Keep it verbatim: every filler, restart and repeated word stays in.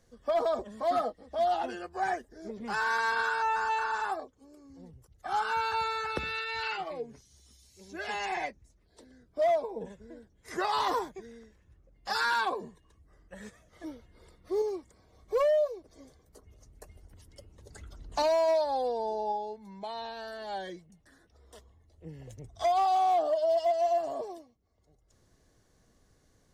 Oh, oh, oh, I need a break. Oh! Oh! Shit! Oh! God! Ow! Oh my! Oh!